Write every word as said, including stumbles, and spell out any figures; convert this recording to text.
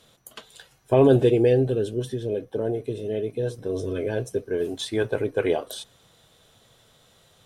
Fa el manteniment de les bústies electròniques genèriques dels delegats de prevenció territorials.